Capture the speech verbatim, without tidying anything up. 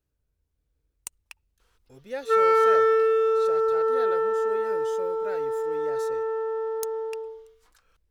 Obi a show say shatade na ho so ye nso bra yefuro yi ase.